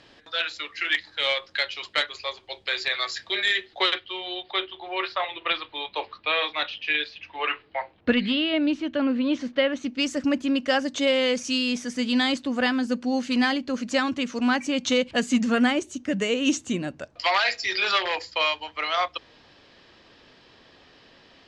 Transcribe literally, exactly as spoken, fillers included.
Даже се очудих, а, така че успях да сляза под петдесет и една секунди, което, което говори само добре за подготовката, значи, че всичко върви по план. Преди емисията Новини с тебе си писахме, ти ми каза, че си с единайсето време за полуфиналите. Официалната информация е, че си дванайсети. Къде е истината? дванайсети излиза в, в времената